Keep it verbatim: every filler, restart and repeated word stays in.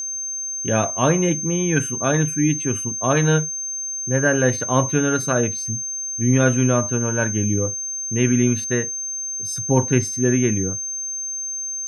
Ya aynı ekmeği yiyorsun, aynı suyu içiyorsun, aynı ne derler işte antrenöre sahipsin. Dünyaca ünlü antrenörler geliyor. Ne bileyim işte spor testçileri geliyor.